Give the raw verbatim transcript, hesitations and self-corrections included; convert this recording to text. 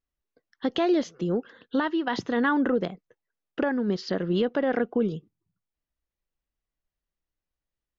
Aquell estiu l'avi va estrenar un rodet, però només servia per a recollir.